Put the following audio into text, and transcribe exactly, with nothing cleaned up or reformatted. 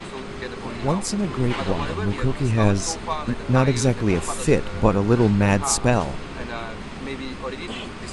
Once in a great while, Mukoki has, not exactly a fit, but a little mad spell.